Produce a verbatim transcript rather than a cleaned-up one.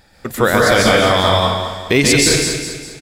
For S I dot com. Basis.